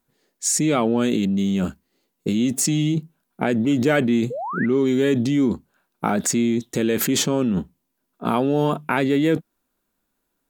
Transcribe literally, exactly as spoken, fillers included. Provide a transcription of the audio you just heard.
sí àwọn ènìyàn, èyí tí a gbé jáde lórí rédíò àti tẹlifíṣọ̀nù. Àwọn ayẹyẹ